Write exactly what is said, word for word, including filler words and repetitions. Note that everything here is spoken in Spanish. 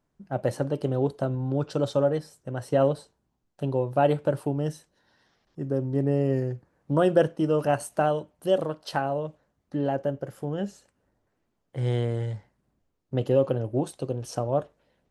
A pesar de que me gustan mucho los olores, demasiados. Tengo varios perfumes y también he- no he invertido, gastado, derrochado plata en perfumes. Eh, Me quedo con el gusto, con el sabor.